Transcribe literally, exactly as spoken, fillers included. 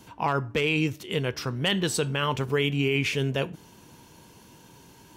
are bathed in a tremendous amount of radiation that